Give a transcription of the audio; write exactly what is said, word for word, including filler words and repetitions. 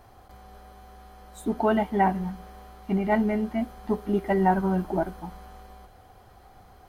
Su cola es larga, generalmente duplica el largo del cuerpo.